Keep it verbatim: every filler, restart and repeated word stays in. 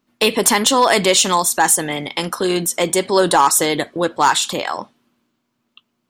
A potential additional specimen includes a diplodocid whiplash tail.